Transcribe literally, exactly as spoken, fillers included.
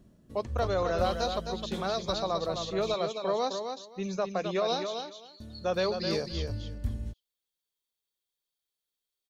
Pot preveure dates aproximades de celebració de les proves dins de períodes de deu dies.